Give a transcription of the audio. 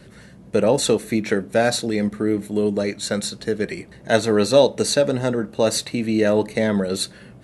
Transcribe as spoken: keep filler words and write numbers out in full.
but also feature vastly improved low light sensitivity. As a result, the seven hundred plus T V L cameras